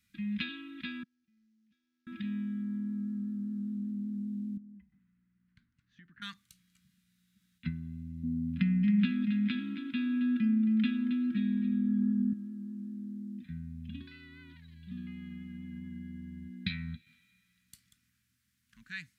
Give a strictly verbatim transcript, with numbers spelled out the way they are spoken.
Super comp. Okay.